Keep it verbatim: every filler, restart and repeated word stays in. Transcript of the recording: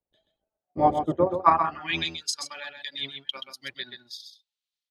Mosquitoes are annoying in summer and can even transmit illness.